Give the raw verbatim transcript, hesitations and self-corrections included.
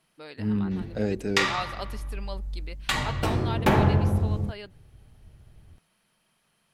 Böyle hemen Hımm. hani Evet, evet. biraz atıştırmalık gibi. Hatta onlarda böyle bir salata ya